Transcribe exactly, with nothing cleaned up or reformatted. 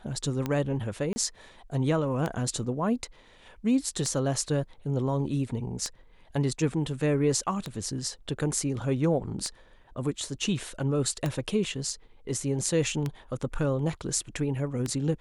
as to the red in her face, and yellower as to the white, reads to Celesta in the long evenings, and is driven to various artifices to conceal her yawns, of which the chief and most efficacious is the insertion of the pearl necklace between her rosy lips.